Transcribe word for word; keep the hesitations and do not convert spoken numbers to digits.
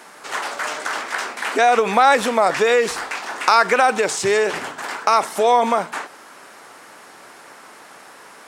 Quero mais uma vez agradecer a forma